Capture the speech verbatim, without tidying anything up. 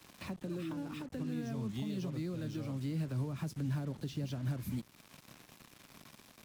حتى حتى ل جانفي ولا دو جانفي، هذا هو حسب النهار وقتاش يرجع نهار الاثنين.